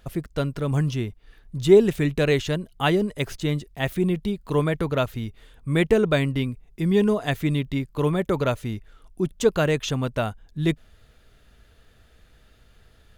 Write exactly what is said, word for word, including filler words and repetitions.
chromatographic तंत्र म्हणजे gel filtration ion exchange अॅफिनिटी chromatography metal binding इम्युनोअॅफिनिटी chromatography उच्च कार्यक्षमता लिक्